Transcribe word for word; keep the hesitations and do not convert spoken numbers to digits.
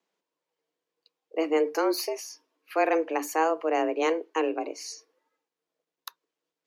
Desde entonces fue reemplazado por Adrián Álvarez.